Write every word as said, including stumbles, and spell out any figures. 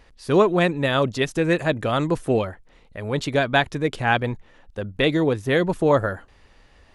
So it went now just as it had gone before, and when she got back to the cabin, the beggar was there before her.